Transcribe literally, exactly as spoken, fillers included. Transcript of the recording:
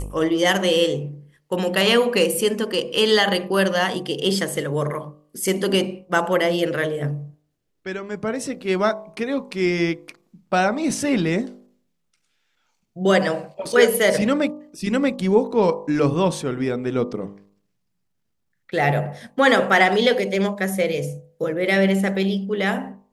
olvidar de él. Como que hay algo que siento que él la recuerda y que ella se lo borró. Siento que va por ahí en realidad. Pero me parece que va, creo que para mí es él, ¿eh? Bueno, O sea, puede si no ser. me, si no me equivoco, los dos se olvidan del otro. Claro. Bueno, para mí lo que tenemos que hacer es volver a ver esa película